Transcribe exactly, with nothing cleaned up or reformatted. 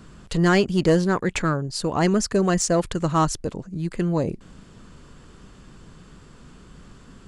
Tonight he does not return, so I must go myself to the hospital. You can wait."